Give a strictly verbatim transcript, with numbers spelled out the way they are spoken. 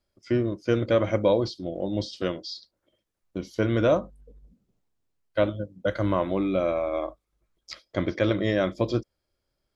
في فيلم كده بحبه قوي اسمه Almost Famous. الفيلم ده كان ده كان معمول، آه، كان بيتكلم ايه يعني فترة